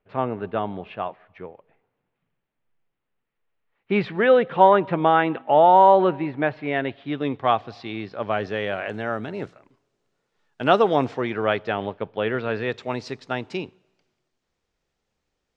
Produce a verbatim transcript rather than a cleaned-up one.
The tongue of the dumb will shout for joy. He's really calling to mind all of these messianic healing prophecies of Isaiah, and there are many of them. Another one for you to write down, look up later, is Isaiah twenty-six nineteen.